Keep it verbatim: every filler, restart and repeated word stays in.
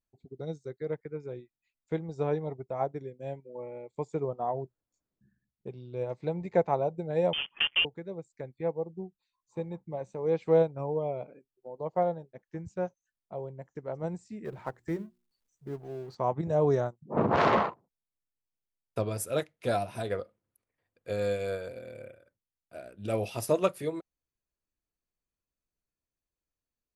وفقدان الذاكرة كده زي فيلم زهايمر بتاع عادل إمام وفاصل ونعود. الأفلام دي كانت على قد ما هي وكده، بس كان فيها برضو سنة مأساوية شوية، إن هو الموضوع فعلا إنك تنسى أو إنك تبقى منسي، الحاجتين بيبقوا صعبين قوي يعني. طب اسالك على حاجه بقى. أه... آه، لو حصل لك في يوم